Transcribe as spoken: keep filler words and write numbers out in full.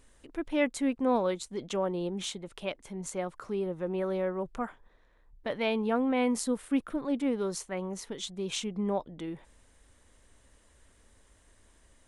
prepared to acknowledge that John Ames should have kept himself clear of Amelia Roper. But then young men so frequently do those things which they should not do.